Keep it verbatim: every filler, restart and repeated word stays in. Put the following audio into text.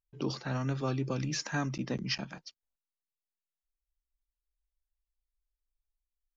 دختران والیبالیست هم دیده میشود.